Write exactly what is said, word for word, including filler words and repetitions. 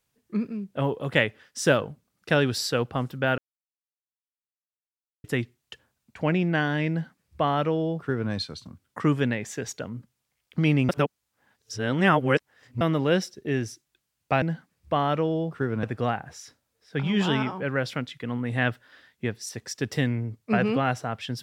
Mm-mm. Oh, okay. So Kelly was so pumped about it. It's a twenty-nine bottle Cruvenet system. Cruvenet system, meaning the on the list is one bottle Cruvenet the glass. So oh, usually wow. at restaurants you can only have you have six to ten by mm-hmm. the glass options.